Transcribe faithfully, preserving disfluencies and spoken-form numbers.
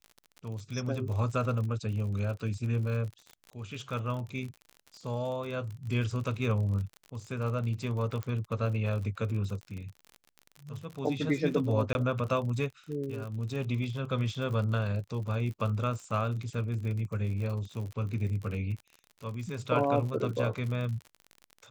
तो उसके लिए मुझे सही। बहुत ज़्यादा नंबर चाहिए होंगे यार, तो इसीलिए मैं कोशिश कर रहा हूँ कि सौ या डेढ़ सौ तक ही रहूँ मैं। उससे ज़्यादा नीचे हुआ तो फिर पता नहीं यार, दिक्कत भी हो सकती है। तो उसमें पोजीशंस भी कंपटीशन तो तो बहुत बहुत है। अब है। मैं बताऊँ मुझे, हम्म। या मुझे डिविजनल कमिश्नर बनना है तो भाई पंद्रह साल की सर्विस देनी पड़ेगी या उससे ऊपर की देनी पड़ेगी। तो अभी से स्टार्ट करूंगा बाप रे तब बाप। जाके मैं